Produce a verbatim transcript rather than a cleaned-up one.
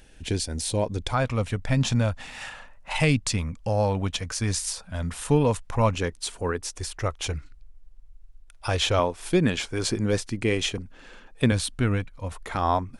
and sought the title of your pensioner, hating all which exists and full of projects for its destruction. I shall finish this investigation in a spirit of calm